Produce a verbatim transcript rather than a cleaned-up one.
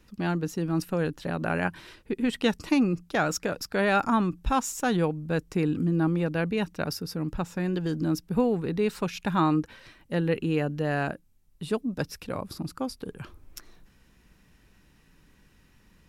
som är arbetsgivarens företrädare. Hur, hur ska jag tänka? Ska, ska jag anpassa jobbet till mina medarbetare alltså så de passar individens behov? Är det i första hand eller är det jobbets krav som ska styra?